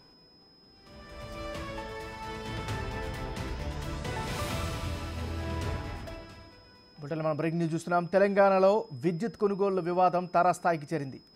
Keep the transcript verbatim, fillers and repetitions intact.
బులెటిన్లో మనం breaking news చూస్తున్నాం. తెలంగాణలో విద్యుత్ కొనుగోళ్ల వివాదం తారాస్థాయికి చేరింది.